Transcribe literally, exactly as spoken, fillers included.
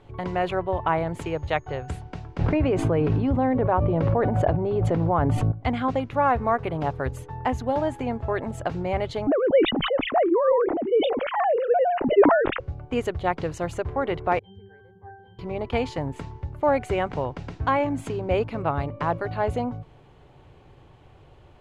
and measurable I M C objectives. Previously, you learned about the importance of needs and wants and how they drive marketing efforts, as well as the importance of managing. These objectives are supported by integrated communications. For example, I M C may combine advertising,